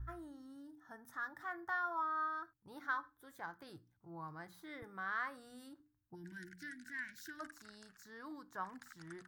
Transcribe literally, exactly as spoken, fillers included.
阿姨，很常看到啊。你好，猪小弟，我们是蚂蚁，我们正在收集植物种子，